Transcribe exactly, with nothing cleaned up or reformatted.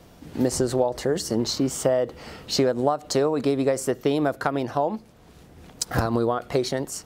Missus Walters, and she said she would love to. We gave you guys the theme of coming home. Um, we want patients